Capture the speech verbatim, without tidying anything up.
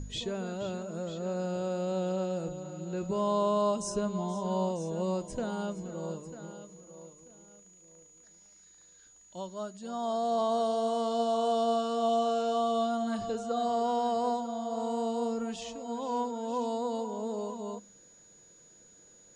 شب لباس ماتم را آقا جان هزار شد